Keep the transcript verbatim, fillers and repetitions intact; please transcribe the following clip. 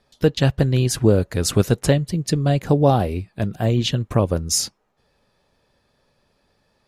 The Japanese workers were attempting to make Hawaii an Asian province.